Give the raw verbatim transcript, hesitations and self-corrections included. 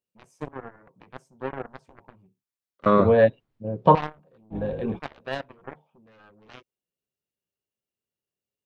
بيمثل بيمثل دور مصر الوطني. اه. وطبعا المحقق ده بيروح لولاية